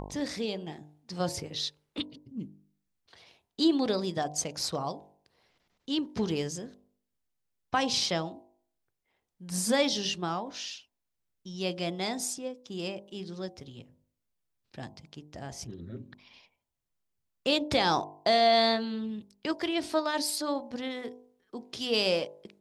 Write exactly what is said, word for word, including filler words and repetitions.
terrena de vocês. Imoralidade sexual, impureza, paixão, desejos maus e a ganância, que é idolatria. Pronto, aqui está assim. Uhum. Então, hum, eu queria falar sobre o que é